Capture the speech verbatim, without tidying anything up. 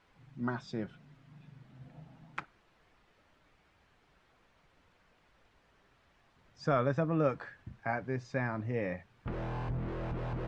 massive. So let's have a look at this sound here.